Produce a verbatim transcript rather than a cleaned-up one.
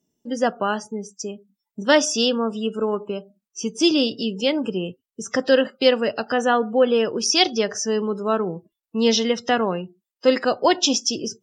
безопасности, два сейма в Европе, Сицилии и в Венгрии, из которых первый оказал более усердия к своему двору, нежели второй, только отчасти